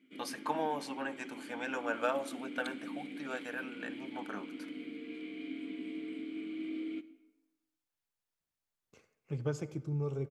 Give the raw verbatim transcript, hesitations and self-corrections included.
Entonces, ¿cómo supone que tu gemelo malvado, supuestamente justo, iba a querer el mismo producto? Lo que pasa es que tú no